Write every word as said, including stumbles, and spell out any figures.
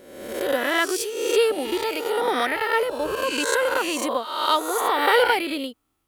ଲାଗୁଛି ଯେ ମୁଭିଟା ଦେଖିଲେ ମୋ ମନଟା କାଳେ ବହୁତ ବିଚଳିତ ହେଇଯିବ ଆଉ ମୁଁ ସମ୍ଭାଳି ପାରିବିନି।